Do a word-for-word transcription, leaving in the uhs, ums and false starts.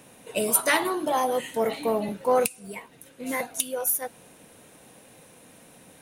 Está nombrado por Concordia, una diosa griega.